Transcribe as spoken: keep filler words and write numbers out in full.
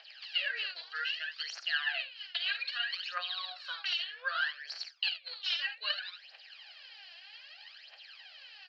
variable version of this guy, and every time the draw function runs, it will check whether